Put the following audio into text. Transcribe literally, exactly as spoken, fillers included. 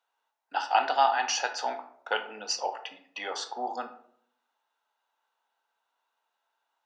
Nach anderer Einschätzung könnten es auch die Dioskuren